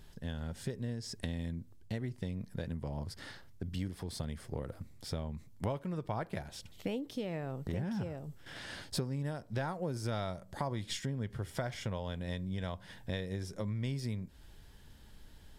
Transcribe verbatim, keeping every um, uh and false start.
uh, fitness, and everything that involves the beautiful sunny Florida. So welcome to the podcast. Thank you. Thank yeah. you. So Lena, that was uh, probably extremely professional and, and, you know, is amazing